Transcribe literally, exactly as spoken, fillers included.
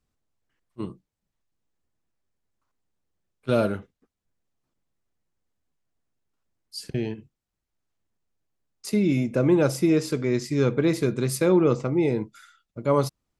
Mm, claro, sí. Sí, también así eso que decido de precio, tres euros también. Acá más.